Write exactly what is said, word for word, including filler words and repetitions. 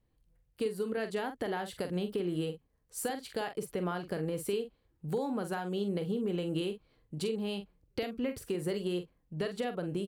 کہ زمرہ جات تلاش کرنے کے لیے سرچ کا استعمال کرنے سے وہ مضامین نہیں ملیں گے جنہیں ٹیمپلیٹس کے ذریعے درجہ بندی